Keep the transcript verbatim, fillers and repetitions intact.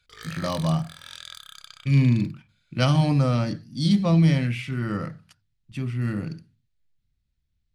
你知道吧？嗯，然后呢，一方面是就是